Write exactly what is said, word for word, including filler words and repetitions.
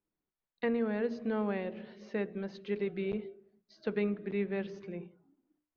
"Anywhere's nowhere," said Miss Jellyby, stopping breathlessly.